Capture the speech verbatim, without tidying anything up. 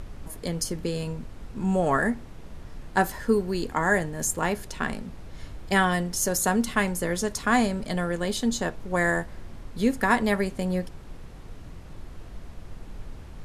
into being more of who we are in this lifetime. And so sometimes there's a time in a relationship where you've gotten everything you